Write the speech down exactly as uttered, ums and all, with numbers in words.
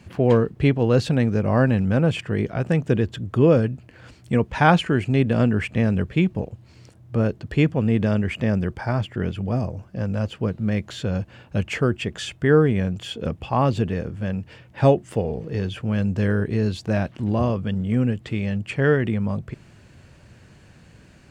for people listening that aren't in ministry, I think that it's good. You know, pastors need to understand their people, but the people need to understand their pastor as well. And that's what makes a, a church experience uh, positive and helpful, is when there is that love and unity and charity among people.